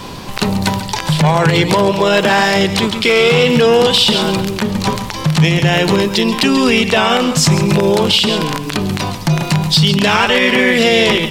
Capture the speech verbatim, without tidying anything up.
For a moment I took a notion, then I went into a dancing motion. She nodded her head